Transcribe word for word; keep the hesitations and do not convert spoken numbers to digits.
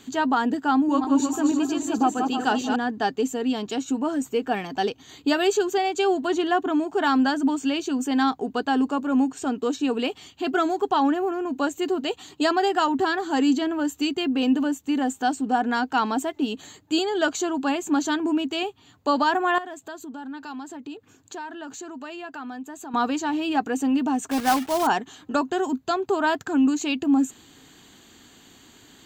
च्या बांधकाम व कृषी समितीचे सभापती काशीनाथ दातेसर यांच्या शुभ हस्ते करण्यात आले। यावेळी शिवसेनेचे उपजिल्हा प्रमुख रामदास भोसले, शिवसेना उपतालुका प्रमुख संतोष येवले हे प्रमुख पाहुणे म्हणून उपस्थित होते। यामध्ये गावठाण हरिजन वस्ती ते बेंद वस्ती रस्ता सुधारणा कामासाठी तीन लक्ष रुपये, स्मशानभूमी ते पवारमाळा रस्ता सुधारणा कामासाठी चार लक्ष रुपये या कामांचा समावेश आहे। या प्रसंगी भास्करराव पवार, डॉक्टर उत्तम थोरात, खंडूशेठ मस